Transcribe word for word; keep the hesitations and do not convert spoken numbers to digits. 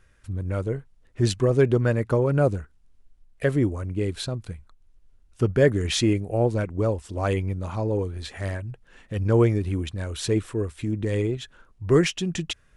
Another, his brother Domenico another. Everyone gave something. The beggar, seeing all that wealth lying in the hollow of his hand, and knowing that he was now safe for a few days, burst into tears.